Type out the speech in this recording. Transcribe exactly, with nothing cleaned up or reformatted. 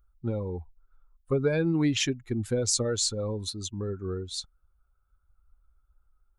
No, for then we should confess ourselves as murderers.